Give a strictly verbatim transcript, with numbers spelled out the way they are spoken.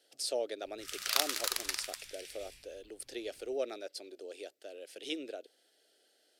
sagen där man inte kan ha ordningsvakter för att L O V tre-förordnandet som det då heter förhindrar.